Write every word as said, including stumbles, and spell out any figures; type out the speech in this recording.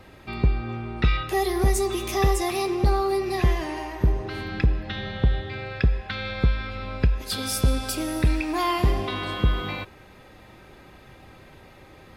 But it wasn't because I didn't know enough. I just knew too much.